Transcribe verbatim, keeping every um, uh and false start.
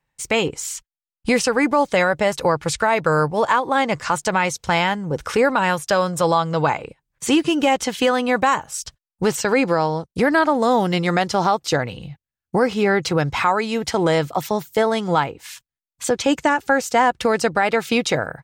Space. Your Cerebral therapist or prescriber will outline a customized plan with clear milestones along the way, so you can get to feeling your best. With Cerebral, you're not alone in your mental health journey. We're here to empower you to live a fulfilling life. So take that first step towards a brighter future